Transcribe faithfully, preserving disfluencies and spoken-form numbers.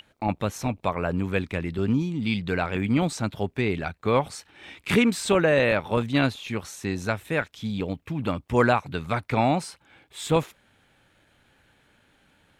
en passant par la Nouvelle-Calédonie, l'île de la Réunion, Saint-Tropez et la Corse. Crime solaire revient sur ces affaires qui ont tout d'un polar de vacances, sauf